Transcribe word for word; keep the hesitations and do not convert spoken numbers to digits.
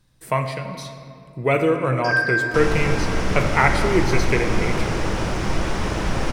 Functions: whether or not those proteins have actually existed in nature.